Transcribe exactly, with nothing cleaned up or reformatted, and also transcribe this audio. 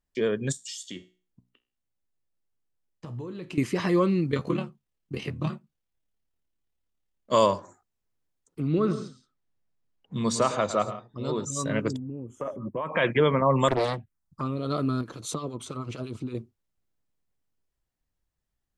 الناس بتشتريها. طب بقول لك ايه، في حيوان بياكلها بيحبها؟ اه الموز. المساحة صح، لا موز. انا كنت الموز. متوقع تجيبها من اول مرة. انا لا لا، ما كانت صعبه بصراحه، مش عارف ليه.